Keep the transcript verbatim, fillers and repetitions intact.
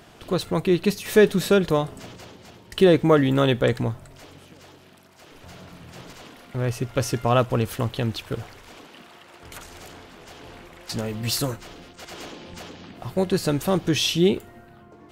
De quoi se planquer? Qu'est-ce que tu fais tout seul, toi? Est-ce qu'il est avec moi, lui? Non, il n'est pas avec moi. On va essayer de passer par là pour les flanquer un petit peu. C'est dans les buissons. Par contre, ça me fait un peu chier.